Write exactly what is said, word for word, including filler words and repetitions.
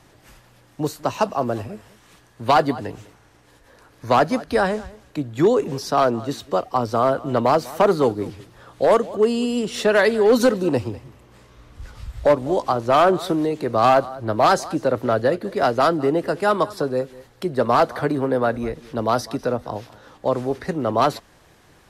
मुस्तहब अमल है, वाजिब नहीं। वाजिब क्या है कि जो इंसान जिस पर आज़ान नमाज फ़र्ज हो गई है और कोई शरई उज़्र भी नहीं है और वो आज़ान सुनने के बाद नमाज की तरफ ना जाए, क्योंकि आज़ान देने का क्या मकसद है कि जमात खड़ी होने वाली है, नमाज की तरफ आओ, और वो फिर नमाज